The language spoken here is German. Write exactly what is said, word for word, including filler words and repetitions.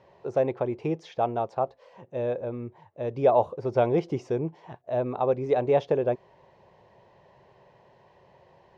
seine Qualitätsstandards hat, äh, ähm, äh, die ja auch sozusagen richtig sind, ähm, aber die sie an der Stelle dann